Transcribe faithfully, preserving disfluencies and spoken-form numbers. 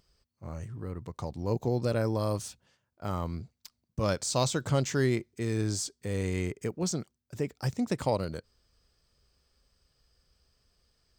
Uh, he wrote a book called Local that I love. Um, but Saucer Country is a, it wasn't, I think, I think they called it